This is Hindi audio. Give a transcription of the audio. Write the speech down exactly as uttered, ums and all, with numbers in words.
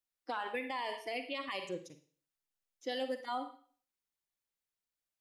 कार्बन डाइऑक्साइड या हाइड्रोजन? चलो बताओ।